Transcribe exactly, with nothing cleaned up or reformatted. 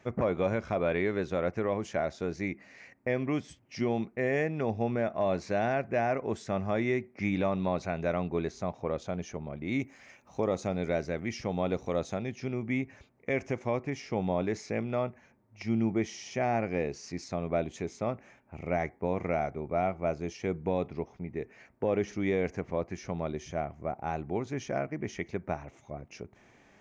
به پایگاه خبری وزارت راه و شهرسازی. امروز جمعه نهم آذر در استانهای گیلان، مازندران، گلستان، خراسان شمالی، خراسان رضوی، شمال خراسان جنوبی، ارتفاعات شمال سمنان، جنوب شرق سیستان و بلوچستان رگبار، رعد و برق، وزش باد رخ میده. بارش روی ارتفاعات شمال شرق و البرز شرقی به شکل برف خواهد شد.